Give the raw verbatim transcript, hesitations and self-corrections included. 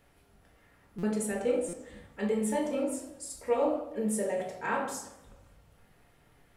Go to settings, and in settings, scroll and select apps.